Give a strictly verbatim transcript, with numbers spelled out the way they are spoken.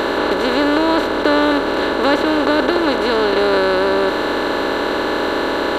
В девяносто восьмом году мы делали